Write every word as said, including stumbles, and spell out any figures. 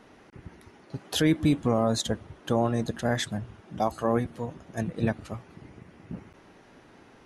The three people arrested Tony the Trashman, Doctor Repo, and Elektra.